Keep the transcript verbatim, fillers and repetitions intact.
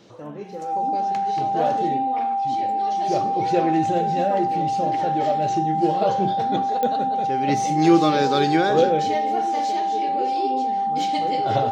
En fait, il y a Pourquoi c'est une descente de mémoire? Tu avais les Indiens et puis ils sont en train de ramasser du bois. Tu avais les signaux dans, le, dans les nuages? Ouais, ouais. Je viens de voir sa charge héroïque.